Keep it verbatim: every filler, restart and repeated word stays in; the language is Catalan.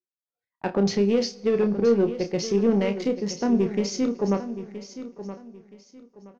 Aconseguir escriure un producte que sigui un èxit és tan difícil com a